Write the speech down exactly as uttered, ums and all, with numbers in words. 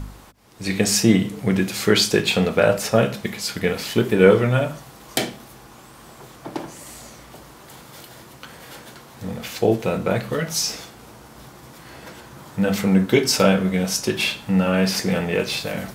As you can see, we did the first stitch on the bad side because we're going to flip it over now. I'm going to fold that backwards. And then from the good side we're going to stitch nicely on the edge there.